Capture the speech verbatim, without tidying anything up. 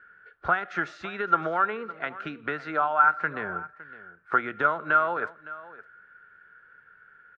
Plant your seed in the morning and keep busy all afternoon, for you don't know if